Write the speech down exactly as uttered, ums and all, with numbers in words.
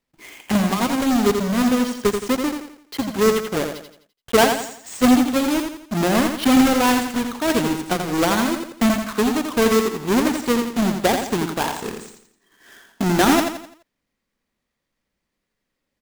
and modeling with numbers specific to Bridgeport, plus syndicated, more generalized recordings of live and pre-recorded real estate investing classes. Not